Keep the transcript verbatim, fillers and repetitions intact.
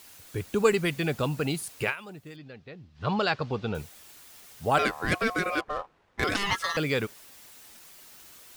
పెట్టుబడి పెట్టిన company scam అని తేలిందంటే నమ్మలేకపోతున్నాను. వాళ్ళు కలిగారు.